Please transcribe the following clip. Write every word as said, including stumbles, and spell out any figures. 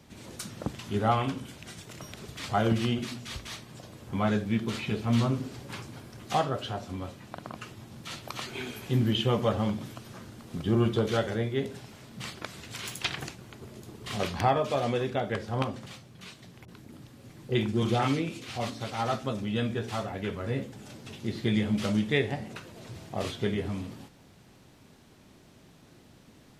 Iran, five G, हमारे द्विपक्षीय संबंध और रक्षा संबंध, इन विषयों पर हम जरूर चर्चा करेंगे। और भारत और अमेरिका के संबंध एक दूरगामी और सकारात्मक विजन के साथ आगे बढ़े, इसके लिए हम कमिटेड हैं और उसके लिए हम